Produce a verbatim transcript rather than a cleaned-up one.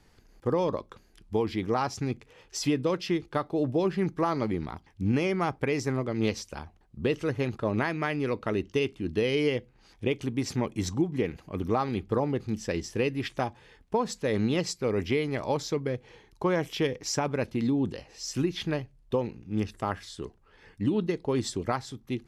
Prorok, Božji glasnik, svjedoči kako u Božjim planovima nema prezrenoga mjesta. Betlehem kao najmanji lokalitet Judeje, rekli bismo izgubljen od glavnih prometnica i središta, postaje mjesto rođenja osobe koja će sabrati ljude, slične tom mjestašcu. Ljude koji su rasuti